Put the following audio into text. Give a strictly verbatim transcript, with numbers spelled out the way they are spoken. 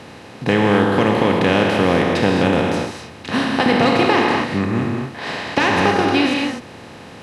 They were quote-unquote dead for like ten minutes. Oh, they both came back? Mm-hmm. That's what confusing.